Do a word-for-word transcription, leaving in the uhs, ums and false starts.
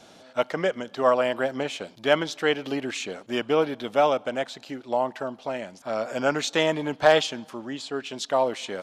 a commitment to our land-grant mission, demonstrated leadership, the ability to develop and execute long-term plans, uh, an understanding and passion for research and scholarship,